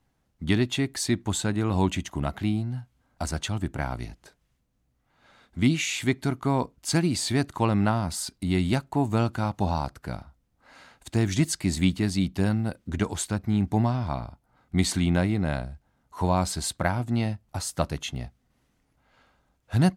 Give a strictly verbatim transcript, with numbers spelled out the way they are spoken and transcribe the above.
Dědeček si posadil holčičku na klín a začal vyprávět. Víš, Viktorko, celý svět kolem nás je jako velká pohádka. V té vždycky zvítězí ten, kdo ostatním pomáhá, myslí na jiné, chová se správně a statečně. Hned